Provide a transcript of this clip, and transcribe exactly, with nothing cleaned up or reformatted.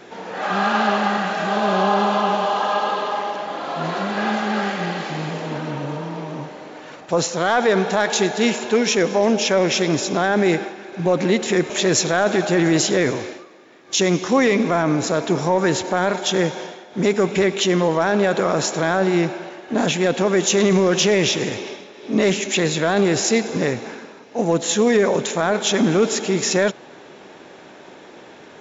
Pozdrawiam także tych, którzy włączają się z nami w modlitwie przez radio, telewizję. Dziękuję Wam za duchowe wsparcie mego pielgrzymowania do Australii na Światowy Dzień Młodzieży. Niech przezwanie Sydney owocuje otwarciem ludzkich serc.